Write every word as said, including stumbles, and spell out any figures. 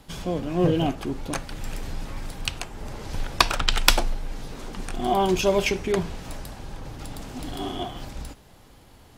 Hanno rovinato tutto. No, non ce la faccio più.